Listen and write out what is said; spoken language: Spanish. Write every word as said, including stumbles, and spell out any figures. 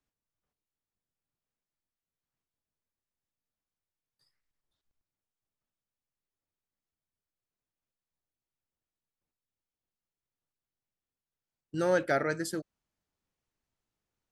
No, el carro es de seguro.